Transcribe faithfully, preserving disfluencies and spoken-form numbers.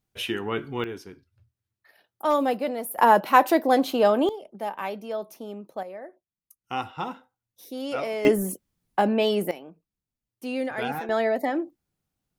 year. What what is it? Oh my goodness. Uh, Patrick Lencioni, the ideal team player. Uh-huh. He oh. is amazing. Do you are that, you familiar with him?